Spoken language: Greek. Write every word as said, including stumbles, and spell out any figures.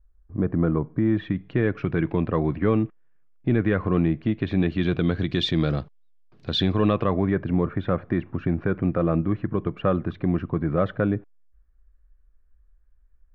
με τη μελοποίηση και εξωτερικών τραγουδιών, είναι διαχρονική και συνεχίζεται μέχρι και σήμερα. Τα σύγχρονα τραγούδια της μορφής αυτής που συνθέτουν ταλαντούχοι πρωτοψάλτες και μουσικοδιδάσκαλοι